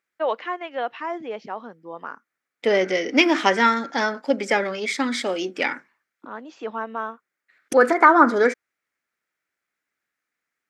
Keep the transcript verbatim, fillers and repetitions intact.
对，我看那个拍子也小很多嘛。对对，那个好像嗯、呃、会比较容易上手一点儿。啊，你喜欢吗？我在打网球的时候。